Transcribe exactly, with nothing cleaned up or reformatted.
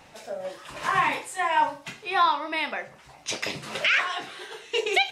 Alright, so, y'all remember. Chicken.